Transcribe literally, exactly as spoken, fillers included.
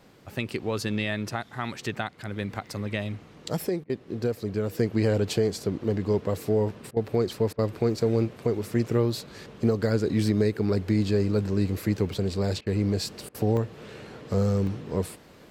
I think it was in the end. How much did that kind of impact on the game? I think it, it definitely did. I think we had a chance to maybe go up by four, four points, four or five points at one point with free throws. You know, guys that usually make them, like B J, he led the league in free throw percentage last year. He missed four, um, or